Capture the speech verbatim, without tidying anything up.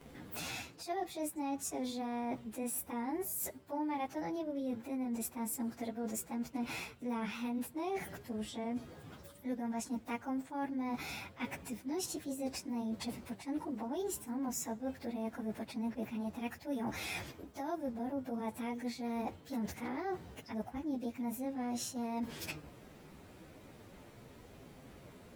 Trzeba przyznać, że dystans półmaratonu nie był jedynym dystansem, który był dostępny dla chętnych, którzy lubią właśnie taką formę aktywności fizycznej czy wypoczynku, bądź są osoby, które jako wypoczynek bieganie traktują. Do wyboru była także piątka, a dokładnie bieg nazywa się